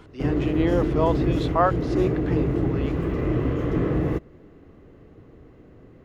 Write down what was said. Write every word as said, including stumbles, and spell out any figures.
The engineer felt his heart sink painfully.